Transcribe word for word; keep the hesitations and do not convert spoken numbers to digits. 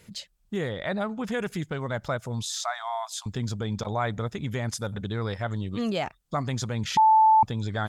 Yeah, and we've heard a few people on our platforms say, oh, some things are being delayed, but I think you've answered that a bit earlier, haven't you? Yeah. Some things are being sh- things are going